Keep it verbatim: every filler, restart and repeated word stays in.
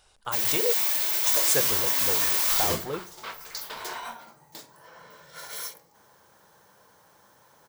I did, said the lawyer proudly.